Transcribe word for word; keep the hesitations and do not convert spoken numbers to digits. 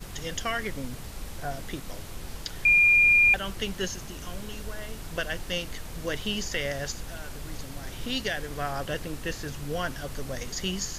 in targeting uh, people. I don't think this is the only way, but I think what he says, uh, the reason why he got involved, I think this is one of the ways. He's